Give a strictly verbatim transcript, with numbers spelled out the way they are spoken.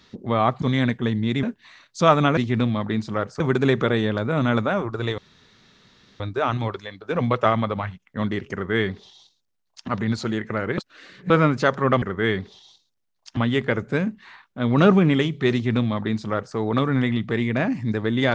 ஆத்துணி அணுக்களை மீறி, ஸோ அதனால இடும் அப்படின்னு சொல்றாரு. ஸோ விடுதலை பெற இயலாது, அதனாலதான் விடுதலை வந்து ஆன்ம விடுதலை என்பது ரொம்ப தாமதமாகி கொண்டிருக்கிறது அப்படின்னு சொல்லியிருக்கிறாரு. அந்த சாப்டரோட மைய கருத்து உணர்வு நிலை பெருகிடும் அப்படின்னு சொல்றாரு. ஸோ உணர்வு நிலைகள் பெருகிட இந்த வெள்ளியா